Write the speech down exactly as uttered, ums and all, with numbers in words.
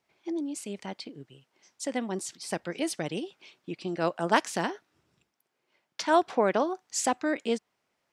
and then you save that to Ubi. So then once supper is ready, you can go, Alexa, tell Portal supper is